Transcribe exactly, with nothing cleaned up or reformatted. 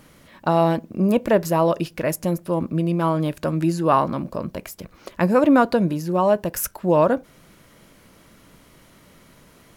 neprevzalo ich kresťanstvo minimálne v tom vizuálnom kontexte. Ak hovoríme o tom vizuále, tak skôr